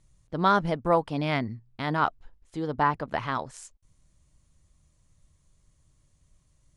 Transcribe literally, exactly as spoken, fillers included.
The mob had broken in and up through the back of the house.